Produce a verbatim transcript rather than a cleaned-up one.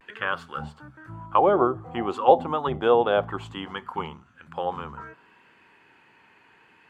the cast list. However, he was ultimately billed after Steve McQueen and Paul Newman.